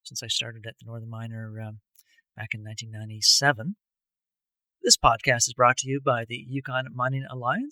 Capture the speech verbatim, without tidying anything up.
since I started at the Northern Miner um, back in nineteen ninety-seven. This podcast is brought to you by the Yukon Mining Alliance.